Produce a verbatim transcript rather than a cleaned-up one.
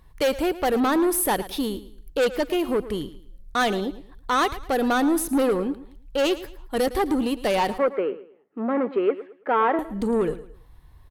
तेथे परमाणुस सारखी एकके होती आणि आठ परमाणुस मिळून एक रथधुली तयार होते म्हणजेच कार धूळ.